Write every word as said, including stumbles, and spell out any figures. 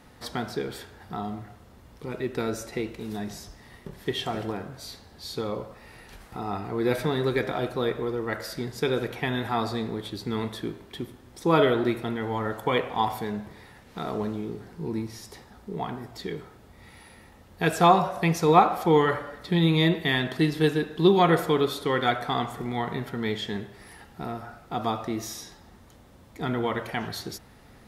expensive, um, but it does take a nice fisheye lens. So uh, I would definitely look at the Icolite or the Rexie instead of the Canon housing, which is known to, to flood or leak underwater quite often uh, when you least want it to. That's all. Thanks a lot for tuning in, and please visit blue water photo store dot com for more information uh, about these underwater camera systems.